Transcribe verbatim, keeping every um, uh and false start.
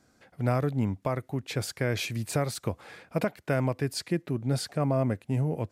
v Národním parku České Švýcarsko. A tak tematicky tu dneska máme knihu od